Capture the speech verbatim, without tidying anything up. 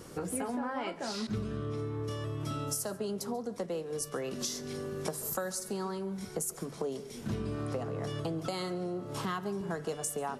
You're so, so much. Welcome. So being told that the baby was breech, the first feeling is complete failure. And then having her give us the opportunity